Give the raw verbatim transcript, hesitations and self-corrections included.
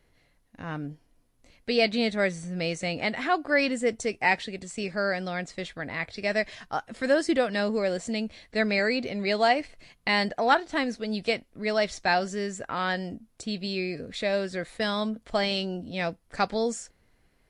Um, but yeah, Gina Torres is amazing. And how great is it to actually get to see her and Lawrence Fishburne act together? Uh, for those who don't know, who are listening, they're married in real life. And a lot of times when you get real life spouses on T V shows or film playing, you know, couples,